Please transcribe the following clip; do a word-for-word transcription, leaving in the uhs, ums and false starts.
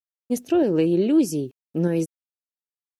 Не строила иллюзий, но из